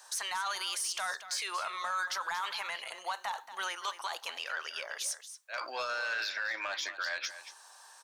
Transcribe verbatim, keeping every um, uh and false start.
personalities start to emerge around him, and, and what that really looked like in the early years? That was very much a gradual